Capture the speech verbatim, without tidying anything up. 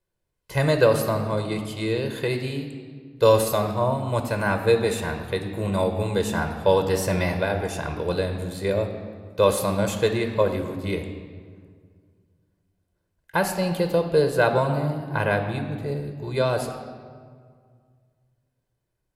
تم داستان‌ها یکیه، خیلی داستان‌ها متنوع بشن، خیلی گوناگون بشن، حادثه محور بشن. به قول امروزی‌ها داستاناش خیلی هالیوودیه. اصل این کتاب به زبان عربی بوده، گویا از